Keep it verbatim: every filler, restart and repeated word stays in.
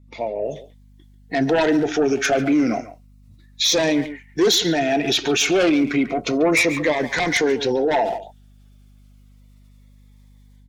Paul and brought him before the tribunal, saying, "This man is persuading people to worship God contrary to the law."